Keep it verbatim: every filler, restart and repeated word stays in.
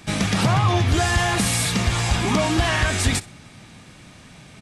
Hopeless romantic.